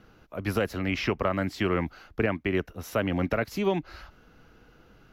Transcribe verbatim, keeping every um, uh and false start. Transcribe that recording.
обязательно еще проанонсируем прямо перед самим интерактивом.